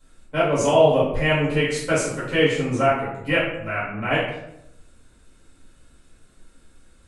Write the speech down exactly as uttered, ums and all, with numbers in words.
That was all the pancake specifications I could get that night.